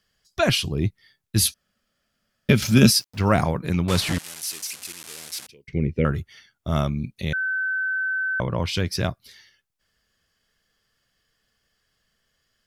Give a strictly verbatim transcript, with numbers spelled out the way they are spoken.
especially is if this drought in the western United States continues to last until twenty thirty, um, and how it all shakes out.